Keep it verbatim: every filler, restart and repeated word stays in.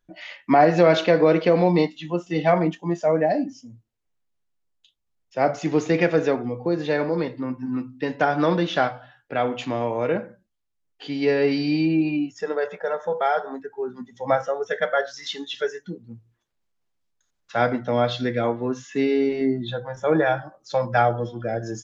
Mas eu acho que agora que é o momento de você realmente começar a olhar isso, sabe? Se você quer fazer alguma coisa, já é o momento. Não, não- tentar não deixar para a última hora, que aí você não vai ficando afobado, muita coisa, muita informação, você acabar desistindo de fazer tudo, sabe? Então eu acho legal você já começar a olhar, sondar alguns lugares